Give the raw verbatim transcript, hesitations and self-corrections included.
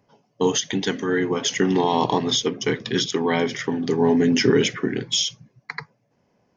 Most contemporary Western law on the subject is derived from the Roman jurisprudence.